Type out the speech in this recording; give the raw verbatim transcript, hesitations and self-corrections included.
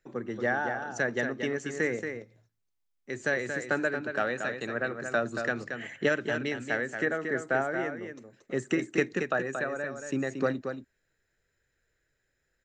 porque ya, o sea, ya no tienes ese, esa, ese estándar en tu cabeza, que no era lo que estabas buscando. Y ahora también, ¿sabes qué era lo que estaba viendo? Es que, ¿qué te parece ahora el cine actual?